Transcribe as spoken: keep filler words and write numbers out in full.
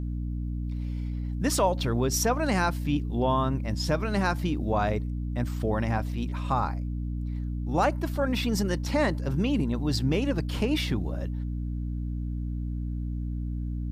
This altar was seven and a half feet long and seven and a half feet wide and four and a half feet high. Like the furnishings in the tent of meeting, it was made of acacia wood,